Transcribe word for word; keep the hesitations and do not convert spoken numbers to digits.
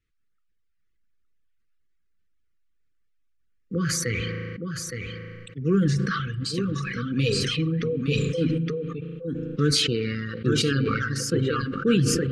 哇塞，哇塞！无论是大人小孩，每天都每天都会问，而且有些人把它设下规则。